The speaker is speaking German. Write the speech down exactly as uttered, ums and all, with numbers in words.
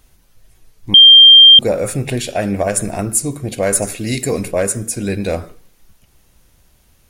Meist trug er öffentlich einen weißen Anzug mit weißer Fliege und weißem Zylinder.